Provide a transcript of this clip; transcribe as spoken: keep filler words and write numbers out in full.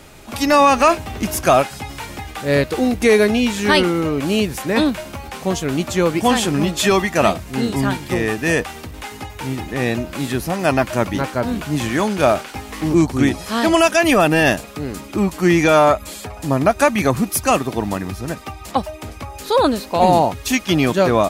沖縄がいつか、えーと運慶がにじゅうにですね、はい、うん、今週の日曜日今週の日曜日から、はい、運慶で、えー、にじゅうさんが中日、中日にじゅうよんがウークイ、はい、でも中にはね、うん、ウークイが、まあ、中日がふつかあるところもありますよね。あ、そうなんですか、うん、地域によっては